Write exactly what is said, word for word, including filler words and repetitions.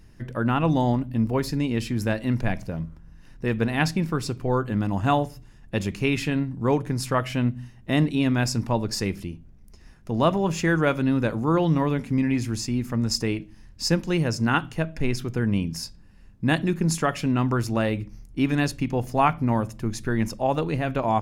are not alone in voicing the issues that impact them. They have been asking for support in mental health, education, road construction, and E M S and public safety. The level of shared revenue that rural northern communities receive from the state simply has not kept pace with their needs. Net new construction numbers lag even as people flock north to experience all that we have to offer.